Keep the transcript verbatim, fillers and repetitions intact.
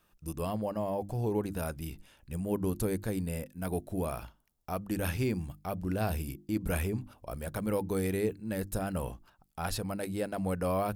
thutha wa mwana wao kũhũrwo rithathi nĩ mũndũ ũtoĩkaine na gũkua. Abdirahim Abdullahi Ibrahim wa mĩaka mĩrongo ĩrĩ na ĩtano acemanagia na mwendwa wake